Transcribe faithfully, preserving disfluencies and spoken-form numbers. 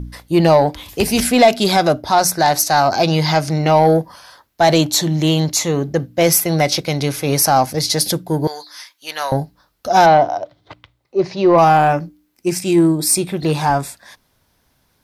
You know, if you feel like you have a past lifestyle and you have nobody to lean to, the best thing that you can do for yourself is just to Google, you know, uh, if you are, if you secretly have